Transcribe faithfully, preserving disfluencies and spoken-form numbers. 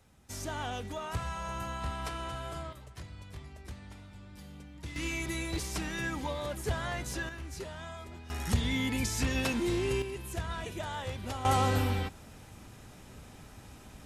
傻瓜，一定是我太逞强，一定是你太害怕。